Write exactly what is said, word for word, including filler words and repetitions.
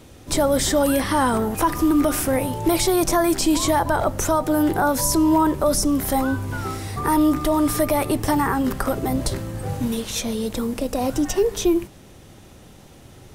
I will show you how. Fact number three. Make sure you tell your teacher about a problem of someone or something. And don't forget your planner and equipment. Make sure you don't get their detention.